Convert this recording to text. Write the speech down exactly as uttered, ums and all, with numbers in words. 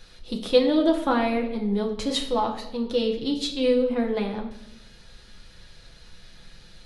He kindled a fire and milked his flocks and gave each ewe her lamb.